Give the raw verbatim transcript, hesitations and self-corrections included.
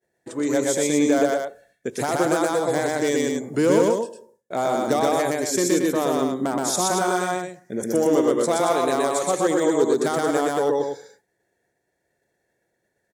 We have seen that the tabernacle has been built. Uh, God has descended from Mount Sinai in the form of a cloud, and now it's hovering over the tabernacle.